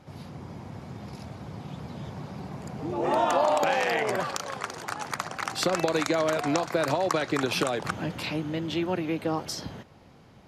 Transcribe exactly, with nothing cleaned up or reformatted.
Bang. Somebody go out and knock that hole back into shape. Okay, Minjee, what have you got?